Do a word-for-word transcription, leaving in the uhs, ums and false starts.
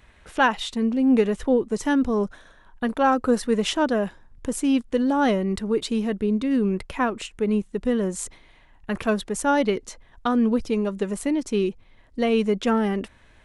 flashed and lingered athwart the temple, and Glaucus with a shudder perceived the lion to which he had been doomed couched beneath the pillars, and close beside it, unwitting of the vicinity, lay the giant